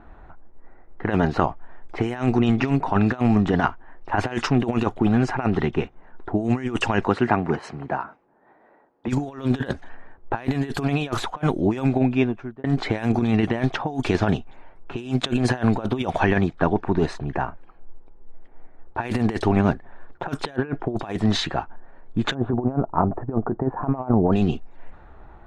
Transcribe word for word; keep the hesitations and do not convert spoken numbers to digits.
그러면서 재향군인 중 건강 문제나 자살 충동을 겪고 있는 사람들에게 도움을 요청할 것을 당부했습니다. 미국 언론들은 바이든 대통령이 약속한 오염 공기에 노출된 재향군인에 대한 처우 개선이 개인적인 사연과도 관련이 있다고 보도했습니다. 바이든 대통령은 첫째 아들 보 바이든 씨가 이천십오 년 암투병 끝에 사망한 원인이